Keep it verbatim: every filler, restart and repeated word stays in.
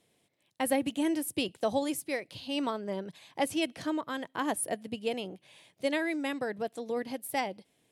As I began to speak, the Holy Spirit came on them as he had come on us at the beginning. Then I remembered what the Lord had said.